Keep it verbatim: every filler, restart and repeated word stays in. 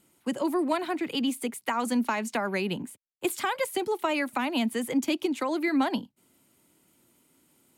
With over one hundred eighty-six thousand five-star ratings, it's time to simplify your finances and take control of your money.